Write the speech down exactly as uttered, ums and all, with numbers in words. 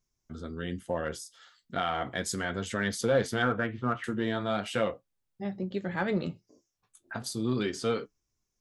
and rainforests. Um, and Samantha's joining us today. Samantha, thank you so much for being on the show. Yeah, thank you for having me. Absolutely. So